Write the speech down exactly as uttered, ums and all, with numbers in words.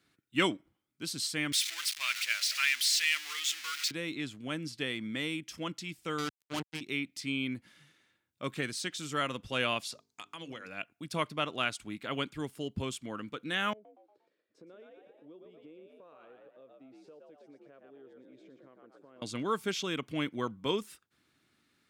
Yo, this is Sam Sports Podcast. I am Sam Rosenberg. Today is Wednesday, May twenty-third, twenty eighteen. Okay, the Sixers are out of the playoffs. I'm aware of that. We talked about it last week. I went through a full postmortem, but now... Tonight will be Game five of the Celtics and the Cavaliers in the Eastern Conference Finals, and we're officially at a point where both